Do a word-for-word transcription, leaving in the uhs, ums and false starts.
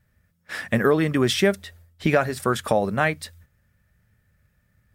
And early into his shift, he got his first call of the night.